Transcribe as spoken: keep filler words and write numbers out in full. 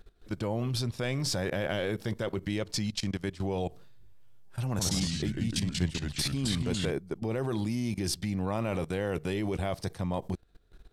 the domes and things. I, I, I think that would be up to each individual. I don't want to say each, each individual team, but the, the, whatever league is being run out of there, they would have to come up with